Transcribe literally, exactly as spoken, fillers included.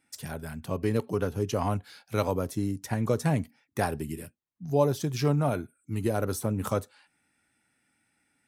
کردن تا بین قدرت‌های جهان رقابتی تنگاتنگ در بگیره. وال استریت ژورنال میگه عربستان میخواد